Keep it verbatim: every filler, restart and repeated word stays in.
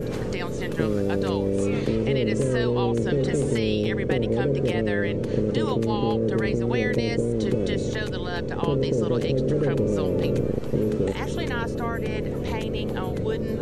Down syndrome adults, and it is so awesome to see everybody come together and do a walk to raise awareness, to just show the love to all these little extra chromosome people. Ashley and I started painting on wooden